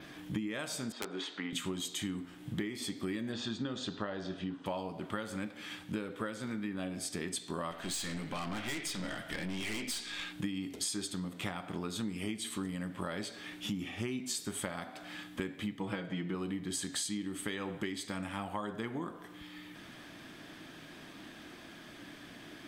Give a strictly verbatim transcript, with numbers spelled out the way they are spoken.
The essence of the speech was to basically, and this is no surprise if you followed the president, the president of the United States, Barack Hussein Obama, hates America, and he hates the system of capitalism. He hates free enterprise. He hates the fact that people have the ability to succeed or fail based on how hard they work.